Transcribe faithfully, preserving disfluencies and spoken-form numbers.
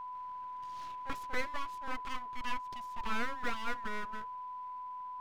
Посмотрим турецкий сериал «Моя мама».